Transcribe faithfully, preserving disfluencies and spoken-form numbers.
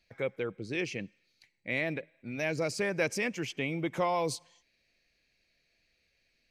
up their position. And, and as I said, that's interesting because